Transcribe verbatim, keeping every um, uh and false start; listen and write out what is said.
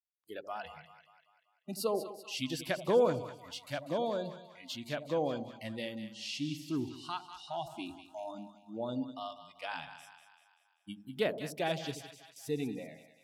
get up out of here. And so she just kept going, and she kept going, and she kept going, and then she threw hot coffee on one of the guys. You, you get, this guy's just sitting there,